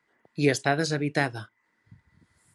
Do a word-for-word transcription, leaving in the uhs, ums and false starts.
I està deshabitada.